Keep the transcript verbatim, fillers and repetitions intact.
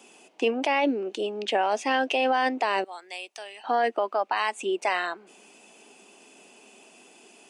點解唔見咗筲箕灣大王里對開嗰個巴士站